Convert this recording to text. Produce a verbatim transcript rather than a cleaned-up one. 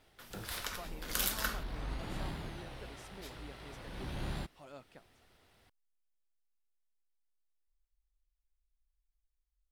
Vad heter det här samarbete med små etniska grupper har ökat.